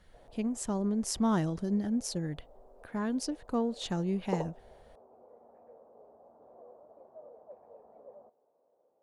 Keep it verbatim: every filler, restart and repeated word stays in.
King Solomon smiled and answered, "Crowns of gold shall you have."